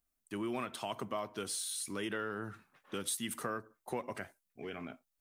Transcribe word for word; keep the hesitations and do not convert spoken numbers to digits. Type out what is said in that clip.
Do we want to talk about the Slater, the Steve Kerr quote? Okay, we'll wait on that.